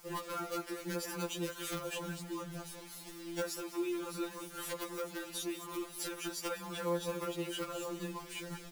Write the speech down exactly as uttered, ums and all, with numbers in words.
Ja strasznie przepraszam składna. Ja wstępuję rozległy krwotok wewnętrzny i wkrótce przestają działać najważniejsze narządy mążczyzn.